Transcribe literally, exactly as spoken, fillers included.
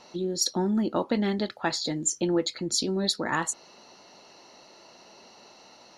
used only open-ended questions in which consumers were asked